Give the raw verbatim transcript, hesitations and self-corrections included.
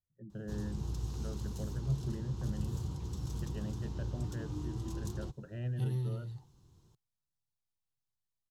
entre los deportes masculinos y femeninos, que tienen que estar como que di- diferenciados por género y todo eso. Eh,